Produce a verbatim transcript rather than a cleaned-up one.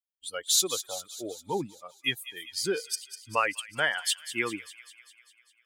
like silicon or ammonia, if they exist, might mask aliens.